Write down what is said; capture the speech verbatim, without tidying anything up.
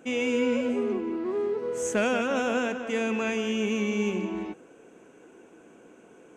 सत्यमयी